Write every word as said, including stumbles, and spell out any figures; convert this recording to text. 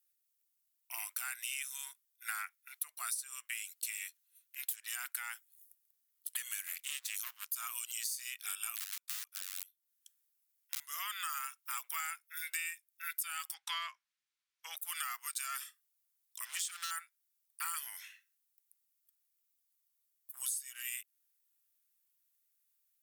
ọganihu na ntụkwasị obi nke ntuli aka emere iji họpụta onye isi ala obodo anyị. Mgbe ọ na-agwa ndị nta akụkọ okwu n'Abuja, kọmishọna ahụ kwusiri